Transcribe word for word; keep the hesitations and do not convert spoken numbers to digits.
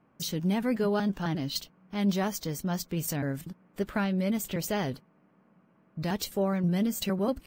should never go unpunished, and justice must be served, the Prime Minister said. Dutch Foreign Minister Wopke